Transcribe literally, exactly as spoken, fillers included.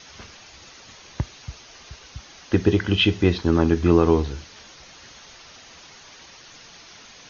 Ты переключи песню на "Любила розы".